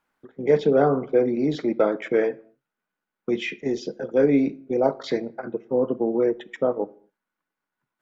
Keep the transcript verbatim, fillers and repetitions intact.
You can get around very easily by train, which is a very relaxing and affordable way to travel.